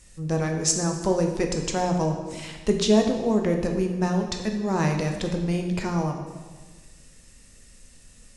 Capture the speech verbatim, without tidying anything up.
that I was now fully fit to travel, the Jed ordered that we mount and ride after the main column.